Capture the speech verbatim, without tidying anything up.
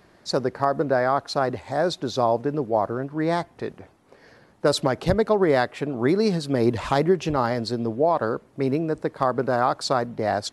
So the carbon dioxide has dissolved in the water and reacted. Thus, my chemical reaction really has made hydrogen ions in the water, meaning that the carbon dioxide gas